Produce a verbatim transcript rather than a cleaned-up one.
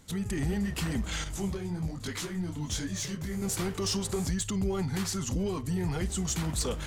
Wie der Handy käm von deiner Mutter, kleine Lutscher. Ich geb dir einen Sniper-Schuss, dann siehst du nur ein heißes Rohr wie ein Heizungsnutzer.